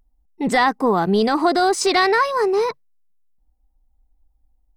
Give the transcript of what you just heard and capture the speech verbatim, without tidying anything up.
雑魚は身の程を知らないわね。